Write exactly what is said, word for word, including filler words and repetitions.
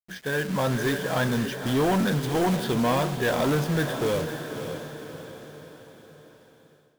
stellt man sich einen Spion ins Wohnzimmer, der alles mithört.